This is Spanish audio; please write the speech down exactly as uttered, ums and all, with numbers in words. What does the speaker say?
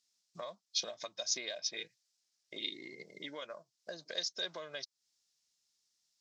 ¿no? Es una fantasía, sí. Y, y bueno, es, es, es por una